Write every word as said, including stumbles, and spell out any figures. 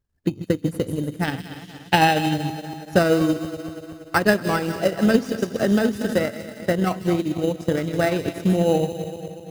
because they've been sitting in the can. Um, so I don't mind. And most of the, and most of it, they're not really water anyway. It's more